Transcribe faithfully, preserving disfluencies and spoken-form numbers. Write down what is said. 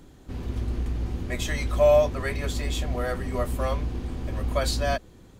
Make sure you call the radio station wherever you are from and request that.